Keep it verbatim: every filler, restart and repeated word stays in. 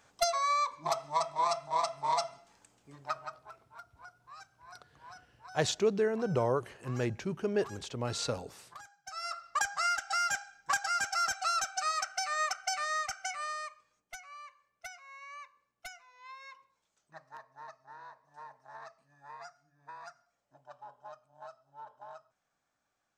I stood there in the dark and made two commitments to myself.